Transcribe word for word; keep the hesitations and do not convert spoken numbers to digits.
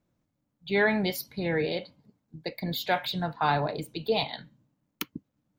During this period, the construction of highways began.